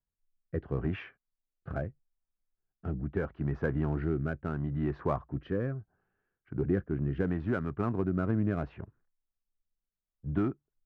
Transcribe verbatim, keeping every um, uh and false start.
Être riche, très. Un goûteur qui met sa vie en jeu matin, midi et soir coûte cher. Je dois dire que je n'ai jamais eu à me plaindre de ma rémunération. deux.